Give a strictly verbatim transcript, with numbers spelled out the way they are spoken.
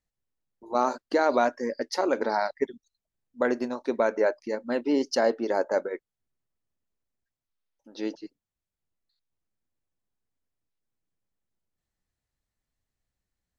वाह क्या बात है, अच्छा लग रहा है। फिर बड़े दिनों के बाद याद किया। मैं भी चाय पी रहा था बैठ। जी जी।